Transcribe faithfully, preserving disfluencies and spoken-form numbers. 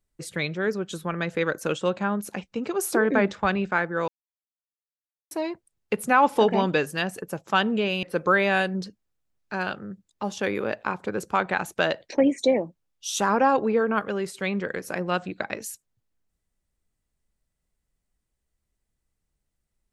Strangers, which is one of my favorite social accounts. I think it was started mm. by a twenty-five year old. Say it's now a full-blown okay. business. It's a fun game. It's a brand. Um, I'll show you it after this podcast, but please do. Shout out. We are not really strangers. I love you guys.